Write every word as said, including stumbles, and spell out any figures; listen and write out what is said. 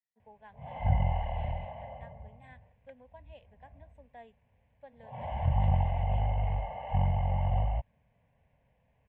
Cố gắng căng thẳng với Nga với mối quan hệ với các nước phương Tây, phần lớn các nước tại Mỹ là